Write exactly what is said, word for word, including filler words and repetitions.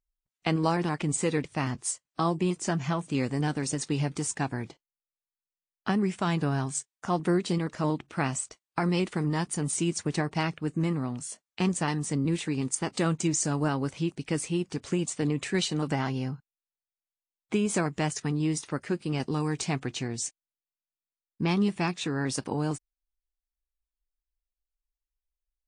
and lard are considered fats, albeit some healthier than others as we have discovered. Unrefined oils, called virgin or cold-pressed, are made from nuts and seeds which are packed with minerals, enzymes and nutrients that don't do so well with heat because heat depletes the nutritional value. These are best when used for cooking at lower temperatures. Manufacturers of oils.